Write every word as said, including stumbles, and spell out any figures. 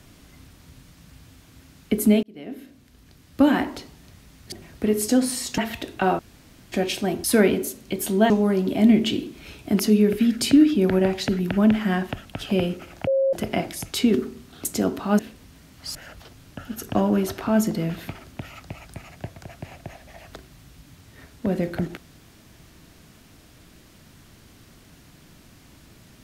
It's negative, but but it's still left of stretch length. Sorry, it's it's less storing energy. And so your V two here would actually be one half K to X two. Still positive. It's always positive, whether compressed